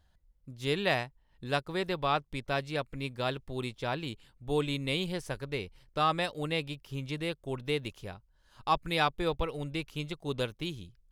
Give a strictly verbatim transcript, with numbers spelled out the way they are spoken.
जेल्लै लकवे दे बाद पिता जी अपनी गल्ल पूरी चाल्ली बोल्ली नेईं हे सकदे तां में उ'नें गी खिंझदे-कुढ़दे दिक्खेआ। अपने आपै उप्पर उं'दी खिंझ कुदरती ही।